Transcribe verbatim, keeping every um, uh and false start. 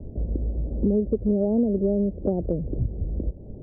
мультик милана вдвойне с папой.